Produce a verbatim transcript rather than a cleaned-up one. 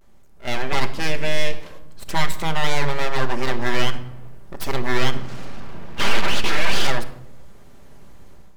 Uh, we've got a K V. Turn, turn around and then we'll hit him here. Let's hit him here.